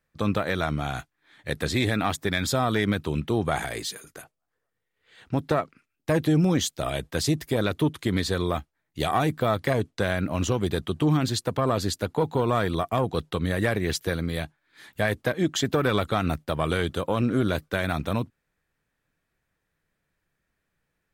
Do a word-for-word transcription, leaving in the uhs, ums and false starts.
tonta elämää, että siihen astinen saaliimme tuntuu vähäiseltä. Mutta täytyy muistaa, että sitkeällä tutkimisella ja aikaa käyttäen on sovitettu tuhansista palasista koko lailla aukottomia järjestelmiä, ja että yksi todella kannattava löytö on yllättäen antanut